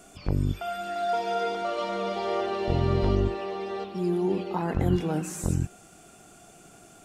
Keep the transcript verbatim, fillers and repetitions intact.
You are endless.